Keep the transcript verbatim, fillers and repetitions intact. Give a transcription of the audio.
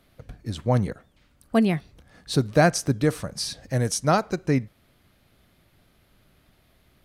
is one year. One year. So that's the difference. And it's not that they